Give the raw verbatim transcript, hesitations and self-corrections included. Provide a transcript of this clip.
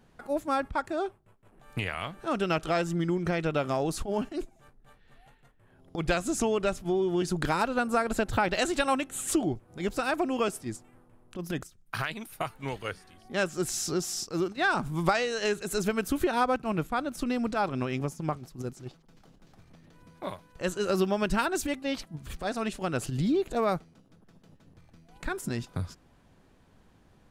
Backofen halt packe. Ja. Ja, und dann nach dreißig Minuten kann ich da, da rausholen. Und das ist so das, wo, wo ich so gerade dann sage, das ertrage. Da esse ich dann auch nichts zu. Da gibt es dann einfach nur Röstis. Sonst nichts. Einfach nur Röstis. Ja, es ist, ist also ja, weil es, es, es wäre mir zu viel Arbeit, noch eine Pfanne zu nehmen und da drin noch irgendwas zu machen zusätzlich. Oh. Es ist, also momentan ist wirklich, ich weiß auch nicht, woran das liegt, aber ich kann es nicht. Ach.